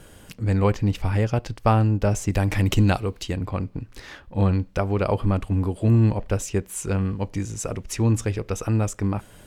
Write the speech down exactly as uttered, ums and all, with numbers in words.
wenn Leute nicht verheiratet waren, dass sie dann keine Kinder adoptieren konnten. Und da wurde auch immer drum gerungen, ob das jetzt, ähm, ob dieses Adoptionsrecht, ob das anders gemacht